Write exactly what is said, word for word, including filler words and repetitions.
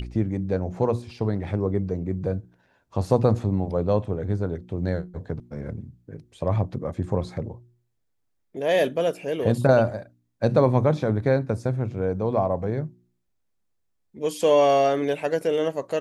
كتير جدا، وفرص الشوبينج حلوه جدا جدا، خاصه في الموبايلات والاجهزه الالكترونيه وكده يعني. بصراحه بتبقى في فرص حلوه. لا هي البلد حلوة انت الصراحة. انت ما فكرتش قبل كده انت تسافر دوله عربيه؟ بص هو من الحاجات اللي انا فكرت